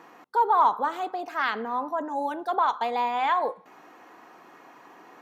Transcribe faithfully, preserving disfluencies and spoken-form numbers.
ก็บอกว่าให้ไปถามน้องคนนู้นก็บอกไปแล้ว